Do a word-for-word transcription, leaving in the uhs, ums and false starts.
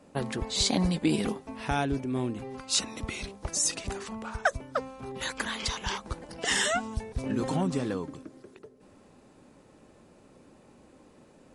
rajo Shenibero Halud Mauni Sheniberi Sikika Foba Le grand dialogue Le grand dialogue